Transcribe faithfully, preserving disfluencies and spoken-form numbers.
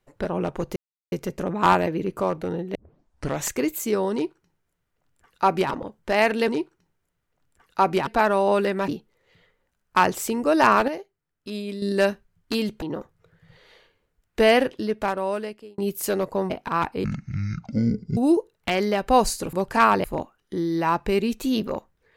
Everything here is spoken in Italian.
però la potete trovare, vi ricordo, nelle trascrizioni. Abbiamo per le abbiamo parole ma al singolare il il pino. Per le parole che iniziano con a e u, l apostrofo vocale, l'aperitivo.